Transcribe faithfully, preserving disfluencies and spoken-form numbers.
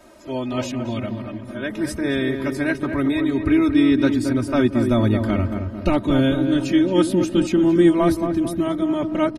o našim gorama. Rekli ste kad se nešto promijeni u prirodi da će se nastaviti izdavanje karata. Tako je, znači osim što ćemo mi vlastitim snagama pratiti